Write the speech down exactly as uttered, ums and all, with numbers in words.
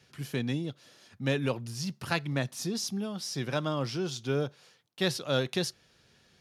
plus finir. Mais leur dit pragmatisme, là, c'est vraiment juste de qu'est-ce, euh, qu'est-ce